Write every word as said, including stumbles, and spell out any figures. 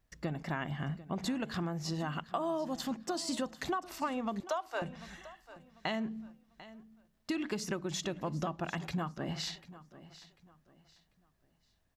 kunnen krijgen. Want natuurlijk gaan mensen zeggen, oh wat fantastisch, wat knap van je, wat dapper. En natuurlijk is er ook een stuk wat dapper en knap is.